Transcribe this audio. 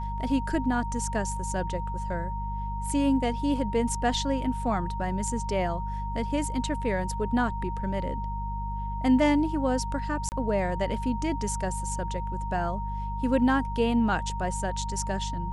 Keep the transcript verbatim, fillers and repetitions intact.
that he could not discuss the subject with her, seeing that he had been specially informed by Missus Dale that his interference would not be permitted. And then he was perhaps aware that if he did discuss the subject with Belle, he would not gain much by such discussion.